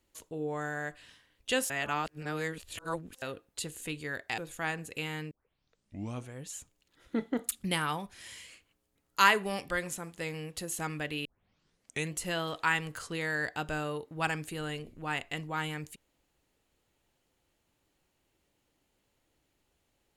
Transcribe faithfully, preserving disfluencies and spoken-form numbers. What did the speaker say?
or just at all. No, we're out to figure out with friends and lovers. Now, I won't bring something to somebody until I'm clear about what I'm feeling, why and why I'm feeling.